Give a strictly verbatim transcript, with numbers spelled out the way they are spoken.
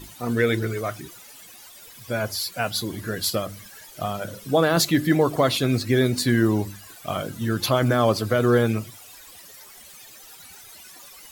I'm really, really lucky. That's absolutely great stuff. I uh, want to ask you a few more questions, get into uh, your time now as a veteran.